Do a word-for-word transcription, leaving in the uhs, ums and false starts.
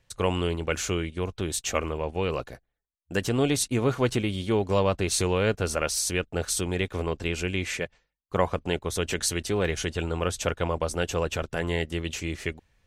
скромную небольшую юрту из черного войлока. Дотянулись и выхватили ее угловатый силуэт из рассветных сумерек внутри жилища. Крохотный кусочек светила решительным росчерком обозначил очертания девичьей фигуры.